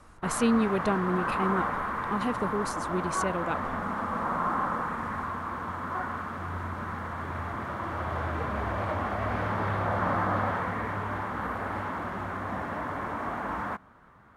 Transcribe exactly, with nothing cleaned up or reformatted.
I seen you were done when you came up. I'll have the horses ready saddled up.